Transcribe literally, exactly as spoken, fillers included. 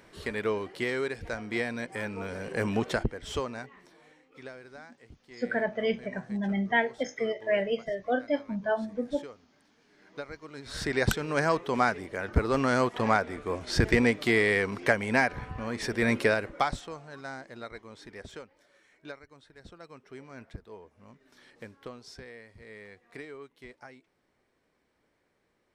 Generó quiebres también en, en muchas personas. Y la verdad es que su característica fundamental es que realiza el corte junto a un grupo. La reconciliación no es automática, el perdón no es automático, se tiene que caminar, ¿no? Y se tienen que dar pasos en la, en la reconciliación. Y la reconciliación la construimos entre todos, ¿no? Entonces, eh, creo que hay